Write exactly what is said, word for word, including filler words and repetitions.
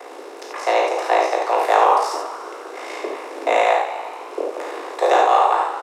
sélectionner cette conférence. Et tout d'abord,